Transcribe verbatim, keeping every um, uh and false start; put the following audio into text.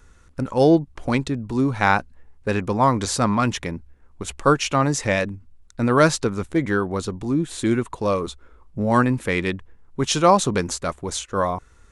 An old pointed blue hat that had belonged to some munchkin was perched on his head, and the rest of the figure was a blue suit of clothes, worn and faded, which had also been stuffed with straw.